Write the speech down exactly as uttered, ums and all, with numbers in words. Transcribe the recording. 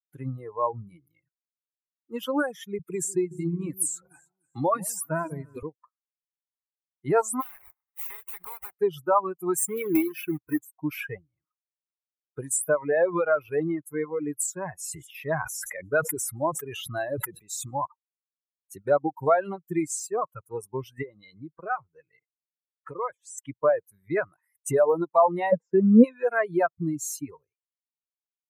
внутреннее волнение. Не желаешь ли присоединиться, мой старый друг? Я знаю, все эти годы ты ждал этого с не меньшим предвкушением. Представляю выражение твоего лица сейчас, когда ты смотришь на это письмо. Тебя буквально трясет от возбуждения, не правда ли? Кровь вскипает в венах, тело наполняется невероятной силой.